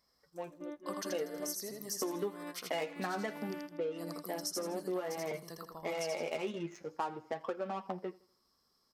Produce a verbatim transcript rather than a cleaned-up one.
muito, muito mesmo. Assim, tudo, é, nada é coincidência, tudo é, é, é isso, sabe? Se a coisa não acontecer